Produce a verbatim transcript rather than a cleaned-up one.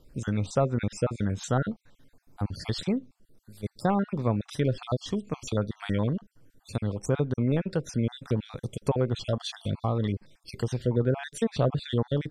זה נעשה ונעשה ונעשה, המחשי, וכאן כבר מתחיל השלב שוב פעם של הדמיון, שאני רוצה לדמיין את עצמי, כלומר, את אותו רגע שאבא שלי אמר לי שכסף לגדל העצים, שאבא שלי אומר לי,